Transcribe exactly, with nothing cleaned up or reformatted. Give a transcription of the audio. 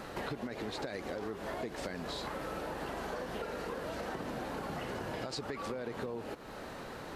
Could make a mistake over a big fence. That's a big vertical.